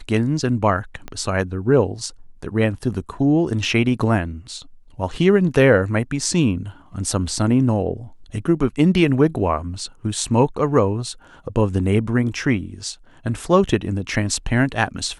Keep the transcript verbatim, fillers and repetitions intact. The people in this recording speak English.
skins and bark beside the rills that ran through the cool and shady glens, while here and there might be seen, on some sunny knoll, a group of Indian wigwams whose smoke arose above the neighboring trees and floated in the transparent atmosphere.